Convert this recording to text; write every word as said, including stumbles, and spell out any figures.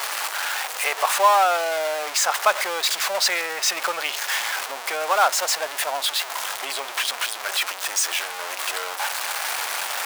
Et parfois, euh, ils ne savent pas que ce qu'ils font, c'est des conneries. Donc euh, voilà, ça c'est la différence aussi. Et ils ont de plus en plus de maturité, ces jeunes, avec... Euh...